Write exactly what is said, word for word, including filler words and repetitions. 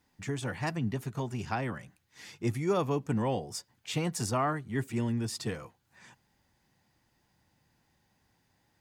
Managers are having difficulty hiring. If you have open roles, chances are you're feeling this too.